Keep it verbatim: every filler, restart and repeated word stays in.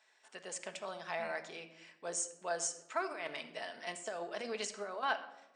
that this controlling hierarchy was was programming them. And so I think we just grow up